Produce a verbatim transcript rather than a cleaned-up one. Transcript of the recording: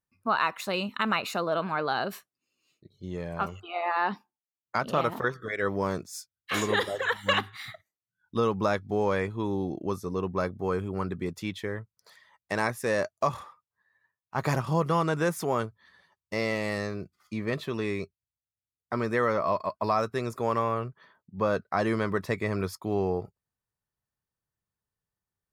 Well, actually, I might show a little more love. Yeah. Oh, yeah. I taught yeah. a first grader once, a little black boy, little black boy who was a little black boy who wanted to be a teacher. And I said, oh, I got to hold on to this one. And eventually, I mean, there were a, a lot of things going on, but I do remember taking him to school.